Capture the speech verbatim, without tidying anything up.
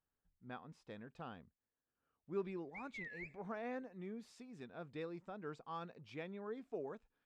Mountain Standard Time. We'll be launching a brand new season of Daily Thunders on January fourth,